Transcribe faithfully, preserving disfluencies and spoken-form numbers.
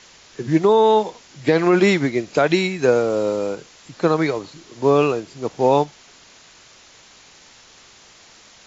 If you know, generally we can study the economic of the world and Singapore.